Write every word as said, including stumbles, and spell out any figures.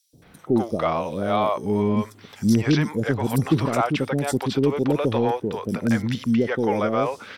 koukal, koukal. Já uh, měřím jako hodnotu hráčů tak nějak pocitově podle toho, to, ten M V P jako level,